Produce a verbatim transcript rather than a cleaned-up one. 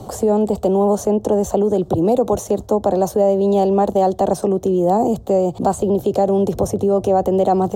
de este nuevo centro de salud, el primero, por cierto, para la ciudad de Viña del Mar de alta resolutividad. Este va a significar un dispositivo que va a atender a más de